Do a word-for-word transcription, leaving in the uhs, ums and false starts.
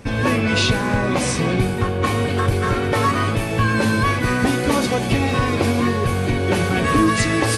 We shall see. Because what can I do if my boots